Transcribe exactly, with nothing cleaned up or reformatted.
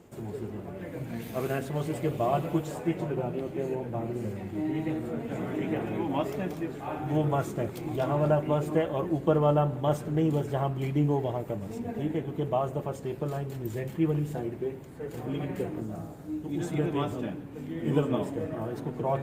अब समोसे के बाद कुछ स्टिच लगाने होते हैं वो हम बाद में लगाएंगे। ठीक है ठीक है, वो मस्ट है, वो मस्ट है, यहाँ वाला मस्ट है और ऊपर वाला मस्ट नहीं, बस जहाँ ब्लीडिंग हो वहाँ का मस्ट है। ठीक है, क्योंकि बाज़ दफ़ा स्टेपल लाइन मिजेंट्री वाली साइड पे ब्लीड करते हैं तो उसमें इधर मस्ट है। हाँ, इसको क्रॉस